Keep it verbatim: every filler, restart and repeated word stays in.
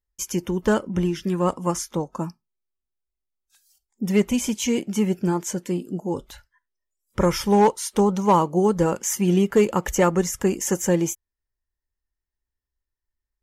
Института Ближнего Востока. две тысячи девятнадцатый год. Прошло сто два года с Великой Октябрьской социалистической